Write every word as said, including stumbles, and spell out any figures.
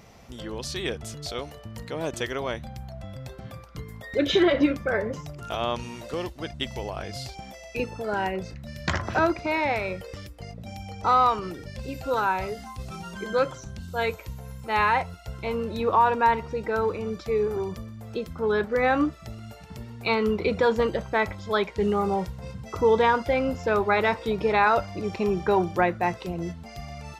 You will see it. So, go ahead, take it away. What should I do first? Um, go to with equalize. Equalize. Okay. Um, equalize. It looks like that, and you automatically go into equilibrium, and it doesn't affect like the normal cooldown thing. So right after you get out, you can go right back in.